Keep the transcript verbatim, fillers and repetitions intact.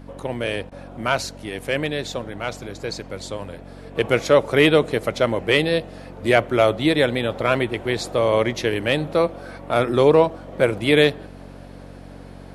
Come maschi e femmine sono rimaste le stesse persone e perciò credo che facciamo bene di applaudire almeno tramite questo ricevimento a loro per dire